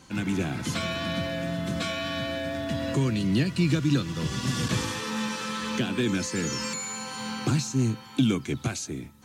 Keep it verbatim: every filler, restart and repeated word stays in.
Navidad. Con Iñaki Gabilondo. Cadena Ser. Pase lo que pase.